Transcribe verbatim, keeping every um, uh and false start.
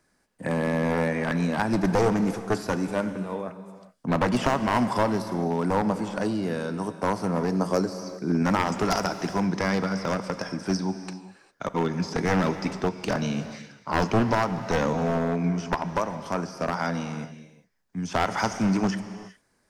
آه يعني اهلي بيتضايقوا مني في القصه دي، فاهم اللي هو ما باجيش اقعد معاهم خالص، واللي هو ما فيش اي لغه تواصل ما بيننا خالص، لان انا على طول قاعد على التليفون بتاعي بقى، سواء فاتح الفيسبوك او الانستجرام او التيك توك يعني، على طول بقعد ومش بعبرهم خالص صراحه يعني. مش عارف، حاسس ان دي مشكله.